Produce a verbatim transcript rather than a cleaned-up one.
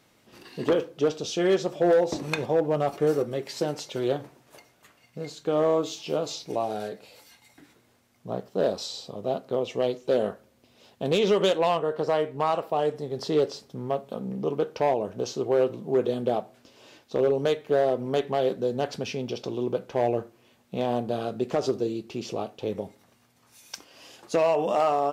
Just, just a series of holes. Let me hold one up here to make sense to you. This goes just like, like this. So that goes right there. And these are a bit longer because I modified. You can see it's a little bit taller. This is where it would end up. So it'll make uh, make my the next machine just a little bit taller, and uh, because of the T-slot table. So uh,